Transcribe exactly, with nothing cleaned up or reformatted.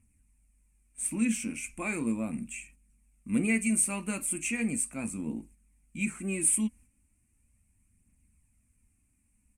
Слышишь, Павел Иванович, мне один солдат сучане сказывал, ихние суд...